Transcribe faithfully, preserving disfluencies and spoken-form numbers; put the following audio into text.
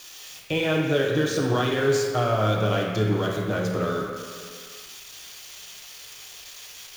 And there, there's some writers uh, that I didn't recognize but are